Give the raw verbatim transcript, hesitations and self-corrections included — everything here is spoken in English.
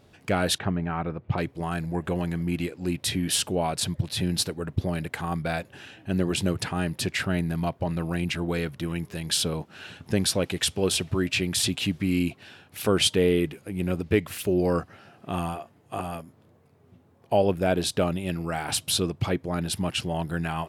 guys coming out of the pipeline were going immediately to squads and platoons that were deploying to combat, and there was no time to train them up on the Ranger way of doing things. So things like explosive breaching, C Q B, first aid, you know, the big four, uh, uh, all of that is done in RASP. So the pipeline is much longer now.